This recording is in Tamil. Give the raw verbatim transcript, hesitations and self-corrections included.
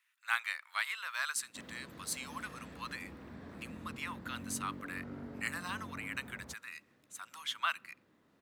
நாங்க வயல்ல வேலை செஞ்சுட்டு பசியோடு வரும்போது நிம்மதியா உட்கார்ந்து சாப்பிட நிழலான ஒரு இடம் கிடைச்சது சந்தோஷமா இருக்கு.